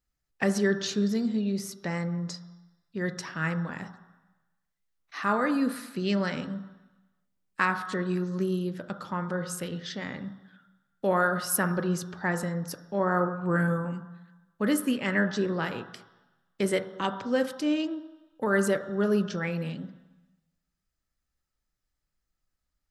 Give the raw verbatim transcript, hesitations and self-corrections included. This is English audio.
As you're choosing who you spend your time with, how are you feeling after you leave a conversation or somebody's presence or a room? What is the energy like? Is it uplifting or is it really draining?